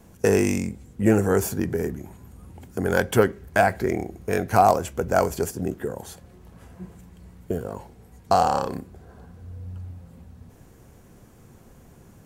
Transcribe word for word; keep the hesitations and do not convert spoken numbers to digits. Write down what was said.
a university baby. I mean, I took acting in college, but that was just to meet girls, you know. Um,